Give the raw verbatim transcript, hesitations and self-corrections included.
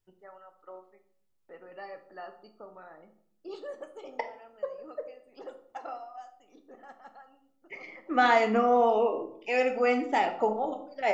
a uno, profe, pero era de plástico, mae. Y la señora me dijo que sí lo estaba vacilando. Mae, no, qué vergüenza. ¿Cómo?